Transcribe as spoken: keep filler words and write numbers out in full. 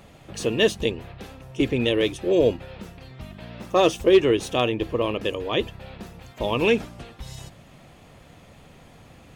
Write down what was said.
Ducks are nesting, keeping their eggs warm. Klaus Frieder is starting to put on a bit of weight. Finally,